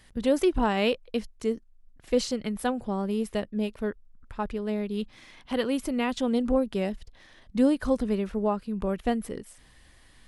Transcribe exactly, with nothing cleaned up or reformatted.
But Josie Pye, if deficient in some qualities that make for popularity, had at least a natural and inborn gift, duly cultivated for walking board fences.